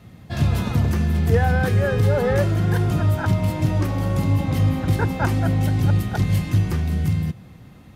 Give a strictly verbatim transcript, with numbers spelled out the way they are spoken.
Yeah, go, go ahead.